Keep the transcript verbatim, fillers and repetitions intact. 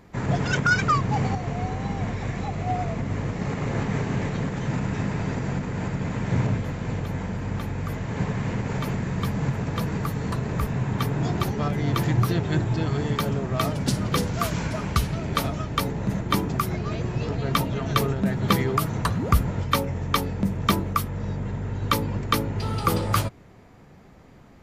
বাড়ি ফিরতে ফিরতে হয়ে গেল রাত। জঙ্গলের এক ভিউ।